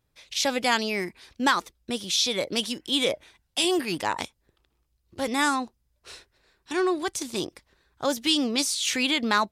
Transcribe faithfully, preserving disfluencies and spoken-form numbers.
shove it down your mouth, make you shit it, make you eat it. Angry guy. But now, I don't know what to think. I was being mistreated, mal-